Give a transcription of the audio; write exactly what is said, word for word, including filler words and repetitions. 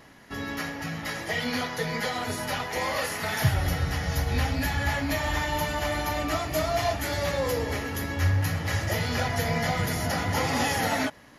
Ain't nothing gonna stop us now. Na na na, no no no. Ain't nothing gonna stop us now.